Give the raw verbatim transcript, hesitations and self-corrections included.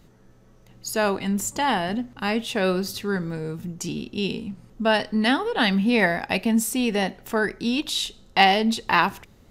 So instead, I chose to remove D E. But now that I'm here, I can see that for each edge after